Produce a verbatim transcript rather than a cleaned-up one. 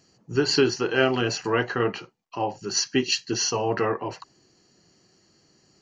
This is the earliest record of the speech disorder of